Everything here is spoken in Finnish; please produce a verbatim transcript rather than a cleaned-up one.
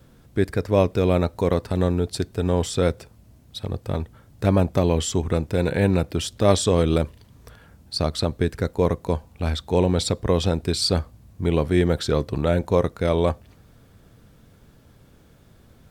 Pitkät valtiolainakorothan on nyt sitten nousseet, sanotaan, tämän taloussuhdanteen ennätystasoille. Saksan pitkä korko lähes kolmessa prosentissa, milloin viimeksi oltu näin korkealla.